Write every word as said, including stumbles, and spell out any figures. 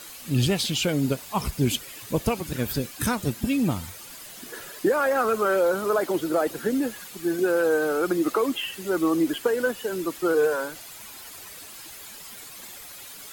zesenzeventig acht. Dus wat dat betreft uh, gaat het prima. Ja, ja, we, hebben, we lijken onze draai te vinden. Dus, uh, we hebben een nieuwe coach, we hebben wat nieuwe spelers. En dat, uh,